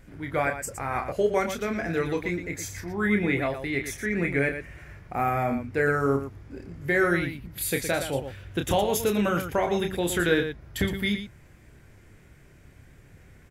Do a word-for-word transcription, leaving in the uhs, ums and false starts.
We've got uh, a whole bunch of them, and they're looking extremely healthy, extremely good. Um, they're very successful. The tallest of them are probably closer to two feet.